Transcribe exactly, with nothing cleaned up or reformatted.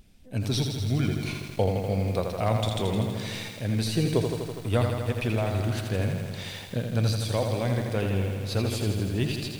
En het is ook moeilijk om, om dat aan te tonen. En misschien toch, ja, heb je lage rugpijn, eh, dan is het vooral belangrijk dat je zelf veel beweegt.